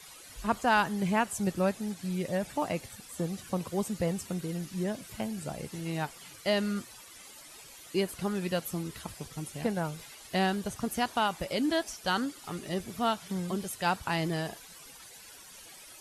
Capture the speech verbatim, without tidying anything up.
habe da ein Herz mit Leuten, die äh, Voract sind von großen Bands, von denen ihr Fan seid. Ja. Ähm, jetzt kommen wir wieder zum Kraftklub-Konzert. Genau. Ähm, das Konzert war beendet dann am Elbufer mhm. und es gab eine